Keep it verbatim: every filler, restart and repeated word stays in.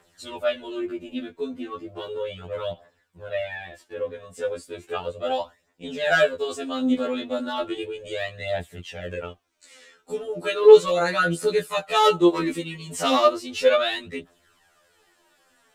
se lo fai in modo ripetitivo e continuo ti banno io, però non è, spero che non sia questo il caso, però in generale non so se mandi parole bannabili, quindi N F eccetera. Comunque non lo so raga, visto che fa caldo voglio finire un'insalata sinceramente.